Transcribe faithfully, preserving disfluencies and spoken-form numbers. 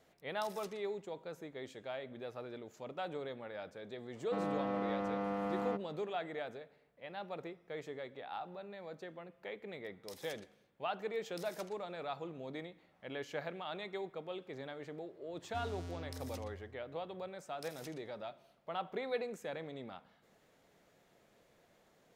એના ઉપરથી એવું ચોક્કસથી કહી શકાય એકબીજા સાથે જે ફરતા જોરે મળ્યા છે, જે વિઝ્યુઅલ્સ જોવા મળી રહ્યા છે, જે ખૂબ મધુર લાગી રહ્યા છે, એના પરથી કહી શકાય કે આ બંને વચ્ચે પણ કંઈક ને કંઈક તો છે જ. વાત કરીએ શ્રદ્ધા કપૂર અને રાહુલ મોદીની, એટલે શહેરમાં અનેક એવું કપલ કે જેના વિશે બહુ ઓછા લોકોને ખબર હોય છે કે અથવા તો બંને સાથે નથી દેખાતા, પણ આ પ્રી વેડિંગ સેરેમનીમાં